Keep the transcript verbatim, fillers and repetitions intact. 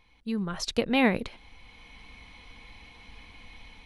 You must get married.